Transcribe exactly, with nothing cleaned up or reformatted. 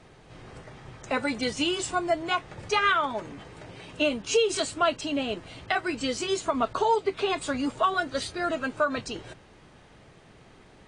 Every disease from the neck down. In Jesus' mighty name. Every disease from a cold to cancer, you fall into the spirit of infirmity.